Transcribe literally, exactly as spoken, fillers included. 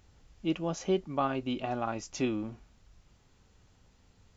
It was hit by the Allies too.